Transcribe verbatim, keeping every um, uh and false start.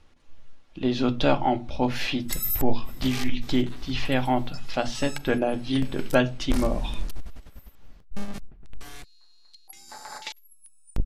Les auteurs en profitent pour divulguer différentes facettes de la ville de Baltimore.